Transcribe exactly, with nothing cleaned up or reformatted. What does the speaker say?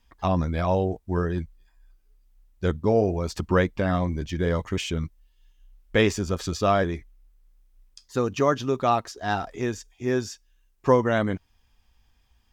Um, and they all were, in, their goal was to break down the Judeo-Christian basis of society. So George Lukács, uh, his his program in